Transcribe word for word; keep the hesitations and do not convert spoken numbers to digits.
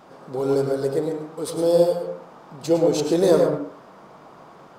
बोलने में, लेकिन उसमें जो मुश्किलें हम